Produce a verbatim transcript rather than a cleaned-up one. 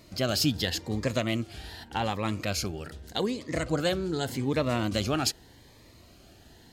ja de Sitges, concretament a la Blanca Subur. Avui recordem la figura de, de Joan Escalada,